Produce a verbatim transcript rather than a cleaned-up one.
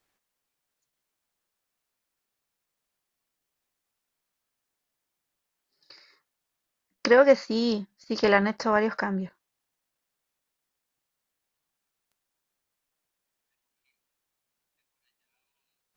Creo que sí, sí que le han hecho varios cambios.